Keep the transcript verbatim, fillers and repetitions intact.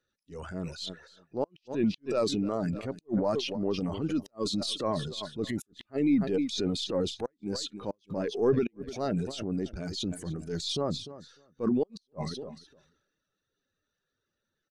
Johannes. Launched in two thousand nine, Kepler watched more than one hundred thousand stars, looking for tiny dips in a star's brightness caused by orbiting planets when they pass in front of their sun. But one star